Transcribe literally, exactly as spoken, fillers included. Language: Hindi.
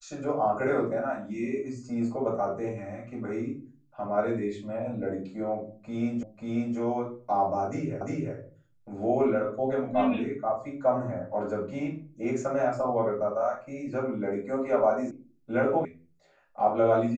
जो आंकड़े होते हैं ना, ये इस चीज को बताते हैं कि भाई हमारे देश में लड़कियों की की जो आबादी है है वो लड़कों के हम्म मुकाबले काफी कम है। और जबकि एक समय ऐसा हुआ करता था कि जब लड़कियों की आबादी लड़कों की, आप लगा लीजिए